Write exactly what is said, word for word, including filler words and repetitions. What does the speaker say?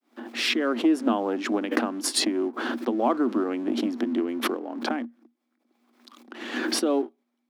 share his knowledge when it comes to the lager brewing that he's been doing for a long time. So